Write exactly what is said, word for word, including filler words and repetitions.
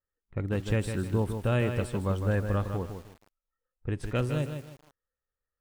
когда часть льдов тает, освобождая проход. Предсказать,